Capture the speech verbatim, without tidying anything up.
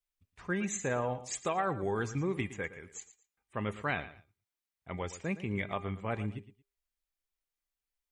pre-sale Star Wars movie tickets from a friend and was thinking of inviting you.